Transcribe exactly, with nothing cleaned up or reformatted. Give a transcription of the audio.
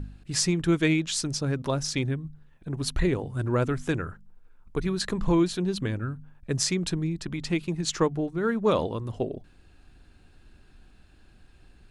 He seemed to have aged since I had last seen him, and was pale and rather thinner, but he was composed in his manner, and seemed to me to be taking his trouble very well on the whole.